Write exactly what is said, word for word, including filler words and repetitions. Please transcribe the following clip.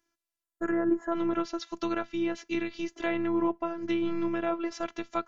Realiza numerosas fotografías y registra en Europa de innumerables artefactos.